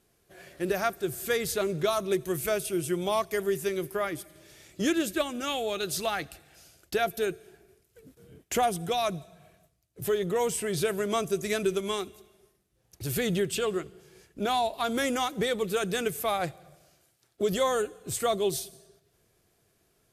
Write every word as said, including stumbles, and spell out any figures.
and to have to face ungodly professors who mock everything of Christ. You just don't know what it's like to have to trust God for your groceries every month at the end of the month, to feed your children. No, I may not be able to identify with your struggles,